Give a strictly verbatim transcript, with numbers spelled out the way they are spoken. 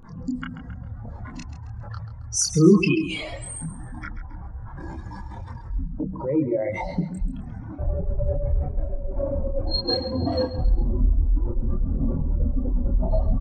Spooky. Graveyard.